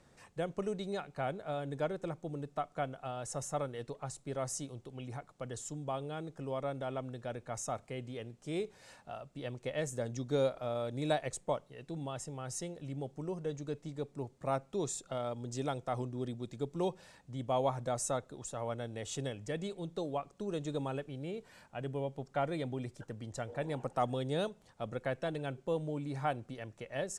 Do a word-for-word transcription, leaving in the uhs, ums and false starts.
Dan perlu diingatkan, uh, negara telah pun menetapkan uh, sasaran iaitu aspirasi untuk melihat kepada sumbangan keluaran dalam negara kasar K D N K, uh, P M K S dan juga uh, nilai ekspor iaitu masing-masing lima puluh dan juga tiga puluh peratus uh, menjelang tahun dua ribu tiga puluh di bawah dasar keusahawanan nasional. Jadi untuk waktu dan juga malam ini ada beberapa perkara yang boleh kita bincangkan. Yang pertamanya uh, berkaitan dengan pemulihan P M K S